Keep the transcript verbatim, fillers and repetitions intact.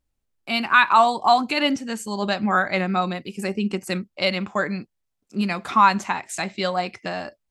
and I, I'll I'll get into this a little bit more in a moment because I think it's an, an important, you know, context. I feel like the